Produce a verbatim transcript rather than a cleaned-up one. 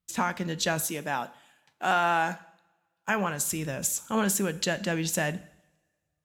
talking to Jesse about. Uh, I want to see this. I want to see what J- W said.